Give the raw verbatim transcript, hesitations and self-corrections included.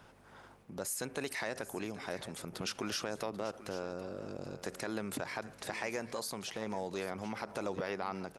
بس انت ليك حياتك وليهم حياتهم، فانت مش كل شويه تقعد بقى ت- تتكلم في حد في حاجه انت اصلا مش لاقي مواضيع. يعني هم حتى لو بعيد عنك